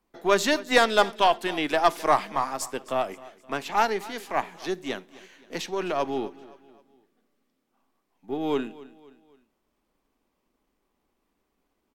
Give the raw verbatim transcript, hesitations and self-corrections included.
وجديا لم تعطني لأفرح مع أصدقائي. مش عارف يفرح جديا. إيش بقول له أبوه؟ بقول